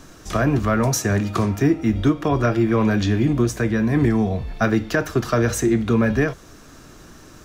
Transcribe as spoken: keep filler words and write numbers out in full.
Espagne, Valence et Alicante et deux ports d'arrivée en Algérie, Mostaganem et Oran, avec quatre traversées hebdomadaires.